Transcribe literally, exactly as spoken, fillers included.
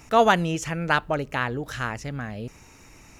ก็วันนี้ฉันรับบริการลูกค้าใช่ไหม